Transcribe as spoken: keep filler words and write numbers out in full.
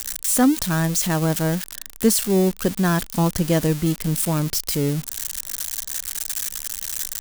Sometimes, however, this rule could not altogether be conformed to.